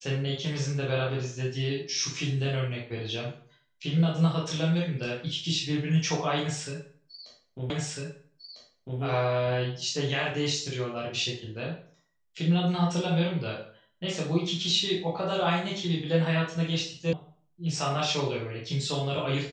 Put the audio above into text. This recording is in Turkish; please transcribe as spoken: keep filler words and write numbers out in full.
Seninle ikimizin de beraber izlediği şu filmden örnek vereceğim. Filmin adını hatırlamıyorum da iki kişi birbirinin çok aynısı. Hı hı, Aynısı. hı hı. Ee, işte yer değiştiriyorlar bir şekilde. Filmin adını hatırlamıyorum da. Neyse bu iki kişi o kadar aynı ki birbirlerinin hayatına geçtikleri insanlar şey oluyor böyle. Kimse onları ayırt